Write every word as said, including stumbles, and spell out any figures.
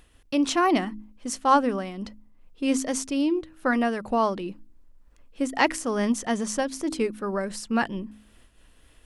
In China, his fatherland, he is esteemed for another quality, his excellence as a substitute for roast mutton.